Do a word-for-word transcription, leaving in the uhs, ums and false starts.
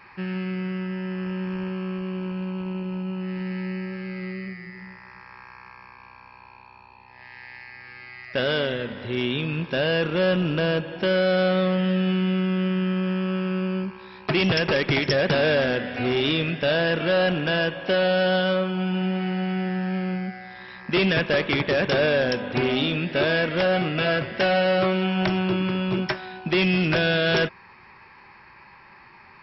తధీం తరనతం దినతకిట తధీం తరనతం దినతకిట తధీం తరనతం దిన్న